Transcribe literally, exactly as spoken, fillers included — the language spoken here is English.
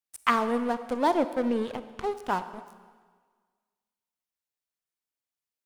Alan left a letter for me at the post office.